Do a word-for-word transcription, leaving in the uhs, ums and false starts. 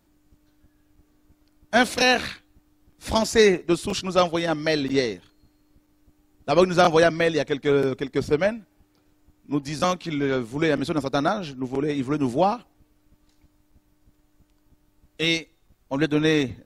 Un frère français de souche nous a envoyé un mail hier. D'abord, il nous a envoyé un mail il y a quelques, quelques semaines, nous disant qu'il voulait, un monsieur d'un certain âge, nous voulait, il voulait nous voir. Et on lui a donné